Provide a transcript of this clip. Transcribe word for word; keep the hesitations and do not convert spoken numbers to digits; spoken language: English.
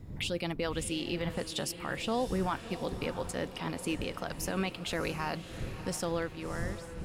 actually going to be able to see, even if it's just partial. We want people to be able to kind of see the eclipse. So making sure we had the solar viewers.